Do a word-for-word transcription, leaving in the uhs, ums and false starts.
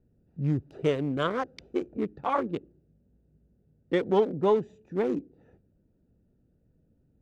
you cannot hit your target. It won't go straight.